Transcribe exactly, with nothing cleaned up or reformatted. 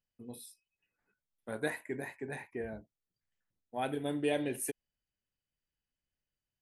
في النص. فضحك ضحك ضحك يعني. وعادل امام بيعمل